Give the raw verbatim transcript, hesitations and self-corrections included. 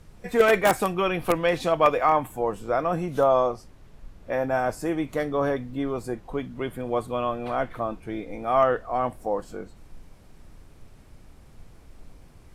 Joey got some good information about the armed forces. I know he does. And uh, see if he can go ahead and give us a quick briefing what's going on in our country, in our armed forces.